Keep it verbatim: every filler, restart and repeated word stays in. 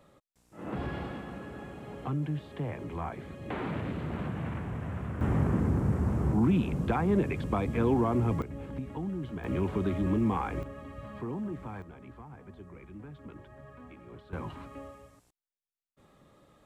Understand life. Read Dianetics by L. Ron Hubbard, the owner's manual for the human mind. For only five ninety-five, it's a great investment in yourself.